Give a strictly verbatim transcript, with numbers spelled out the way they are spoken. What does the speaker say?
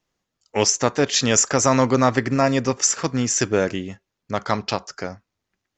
Ostatecznie skazano go na wygnanie do wschodniej Syberii, na Kamczatkę.